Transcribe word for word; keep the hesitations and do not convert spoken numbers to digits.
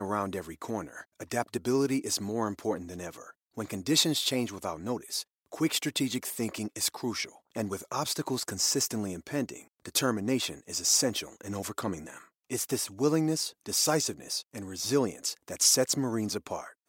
around every corner, adaptability is more important than ever. When conditions change without notice, quick strategic thinking is crucial. And with obstacles consistently impending, determination is essential in overcoming them. It's this willingness, decisiveness, and resilience that sets Marines apart.